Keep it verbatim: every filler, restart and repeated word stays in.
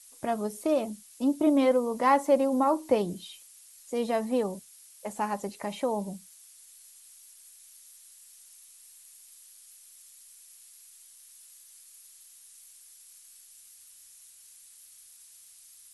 para você, em primeiro lugar, seria o Maltês. Você já viu essa raça de cachorro?